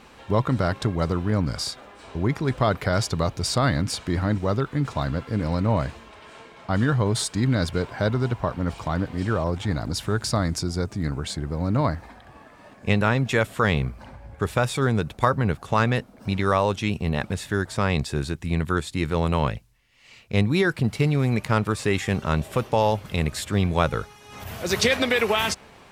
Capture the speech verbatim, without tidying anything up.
Welcome back to Weather Realness, a weekly podcast about the science behind weather and climate in Illinois. I'm your host, Steve Nesbitt, head of the Department of Climate Meteorology and Atmospheric Sciences at the University of Illinois. And I'm Jeff Frame, professor in the Department of Climate, Meteorology, and Atmospheric Sciences at the University of Illinois. And we are continuing the conversation on football and extreme weather. As a kid in the Midwest,